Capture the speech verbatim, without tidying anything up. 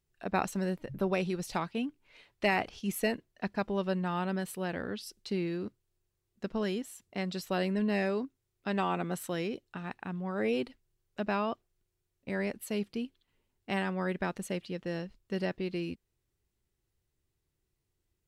about some of the, th- the way he was talking, that he sent a couple of anonymous letters to the police and just letting them know anonymously, I, I'm worried about Ariette's safety, and I'm worried about the safety of the, the deputy.